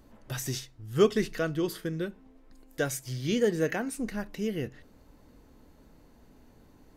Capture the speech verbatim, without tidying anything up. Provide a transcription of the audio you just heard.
Was ich wirklich grandios finde, dass jeder dieser ganzen Charaktere